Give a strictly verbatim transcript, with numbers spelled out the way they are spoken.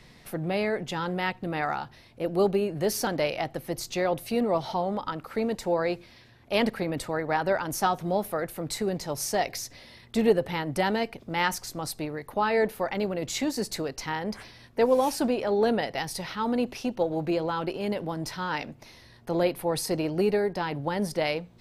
Mayor John McNamara. It will be this Sunday at the Fitzgerald Funeral Home on Crematory and Crematory rather on South Mulford from two until six. Due to the pandemic, masks must be required for anyone who chooses to attend. There will also be a limit as to how many people will be allowed in at one time. The late Forest City leader died Wednesday.